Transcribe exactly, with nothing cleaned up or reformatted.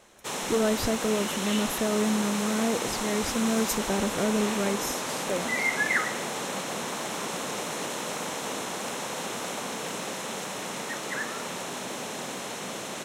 The life cycle of Nemophilium nomoi is very similar to that of other rice stones.